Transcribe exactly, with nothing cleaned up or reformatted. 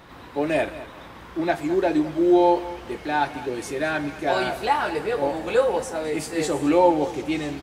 poner una figura de un búho de plástico, de cerámica. O inflables, veo como globos a veces. Es, esos globos que tienen